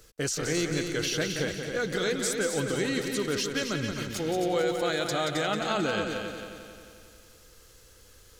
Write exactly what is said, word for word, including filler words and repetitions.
Es regnet Geschenke, er grinste und rief zu bestimmen, frohe Feiertage an alle.